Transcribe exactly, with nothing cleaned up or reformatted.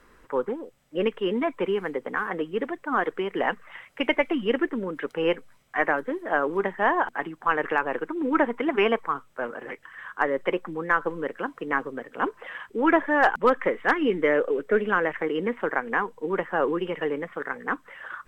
போது எனக்கு என்ன தெரிய வந்ததுன்னா, அந்த இருபத்தி ஆறு பேர்ல கிட்டத்தட்ட இருபத்தி மூன்று பேர், அதாவது ஊடக அறிவிப்பாளர்களாக இருக்கட்டும், ஊடகத்துல வேலை பார்ப்பவர்கள், அது திரைக்கு முன்னாகவும் இருக்கலாம் பின்னாகவும் இருக்கலாம், ஊடக ஒர்க்கர்ஸ். இந்த தொழிலாளர்கள் என்ன சொல்றாங்கன்னா, ஊடக ஊழியர்கள் என்ன சொல்றாங்கன்னா,